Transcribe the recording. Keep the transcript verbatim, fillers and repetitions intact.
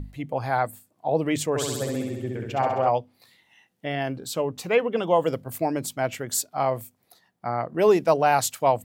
people have all the resources they need to do their job well. And so today we're going to go over the performance metrics of uh, really the last twelve